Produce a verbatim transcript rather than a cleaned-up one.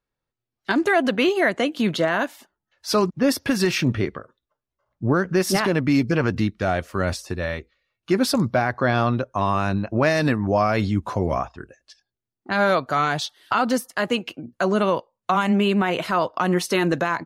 I'm thrilled to be here. Thank you, Jeff. So this position paper, we're, this yeah. is going to be a bit of a deep dive for us today. Give us some background on when and why you co-authored it. Oh, gosh. I'll just, I think a little on me might help understand the back